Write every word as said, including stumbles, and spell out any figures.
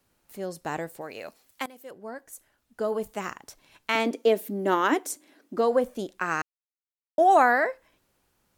feels better for you. And if it works, go with that. And if not, go with the I. Or